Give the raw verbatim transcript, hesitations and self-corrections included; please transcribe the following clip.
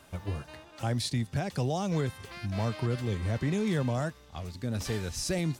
at work. I'm Steve Peck, along with Mark Ridley. Happy New Year, Mark. I was going to say the same